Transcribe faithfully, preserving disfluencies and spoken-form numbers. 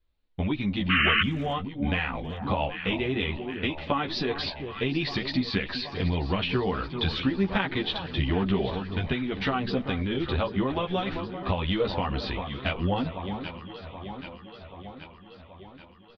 When we can give you what you want now, call eight eight eight, eight five six, eight zero six six and we'll rush your order, discreetly packaged, to your door. Been thinking of trying something new to help your love life? Call U S Pharmacy at one